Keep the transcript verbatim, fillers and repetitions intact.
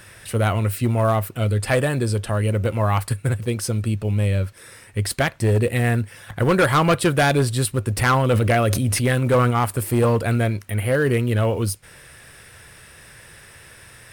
for that one a few more off. Uh, their tight end is a target a bit more often than I think some people may have expected. And I wonder how much of that is just with the talent of a guy like Etienne going off the field and then inheriting, you know, it was